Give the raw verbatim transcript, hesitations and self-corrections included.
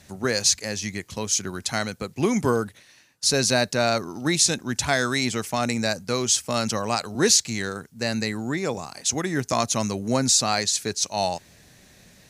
risk as you get closer to retirement. But Bloomberg says that uh, recent retirees are finding that those funds are a lot riskier than they realize. What are your thoughts on the one-size-fits-all?